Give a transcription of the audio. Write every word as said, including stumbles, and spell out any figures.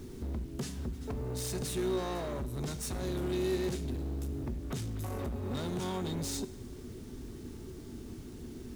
Set you off in a tirade. My mornings